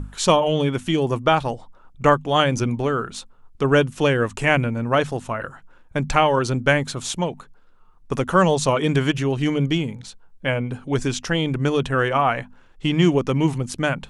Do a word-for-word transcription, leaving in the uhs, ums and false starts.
saw only the field of battle, dark lines and blurs, the red flare of cannon and rifle fire, and towers and banks of smoke. But the colonel saw individual human beings, and, with his trained military eye, he knew what the movements meant.